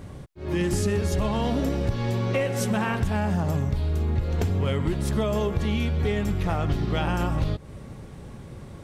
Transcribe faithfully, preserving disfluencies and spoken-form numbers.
This is home, it's my town, where roots grow deep in common ground.